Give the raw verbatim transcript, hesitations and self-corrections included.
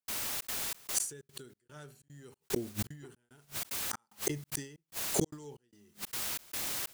Cette gravure au burin a été coloriée.